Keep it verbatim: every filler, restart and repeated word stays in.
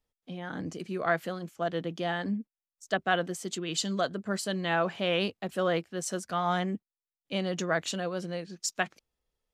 And if you are feeling flooded again, step out of the situation, let the person know, hey, I feel like this has gone in a direction I wasn't expecting.